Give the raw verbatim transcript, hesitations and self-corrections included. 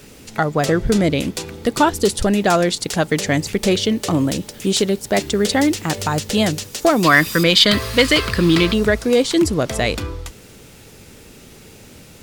our weather permitting. The cost is twenty dollars to cover transportation only. You should expect to return at five p.m. For more information, visit Community Recreation's website.